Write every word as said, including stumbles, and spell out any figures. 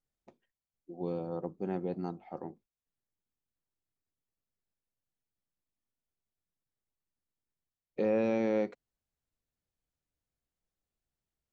وربنا يبعدنا عن الحرام. آه،